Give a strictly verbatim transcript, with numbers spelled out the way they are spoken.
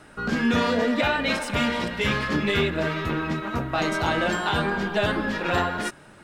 Nun ja nichts wichtig nehmen, weil's allen anderen Rat.